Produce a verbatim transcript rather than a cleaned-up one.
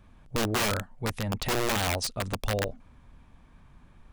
We were within ten miles of the pole.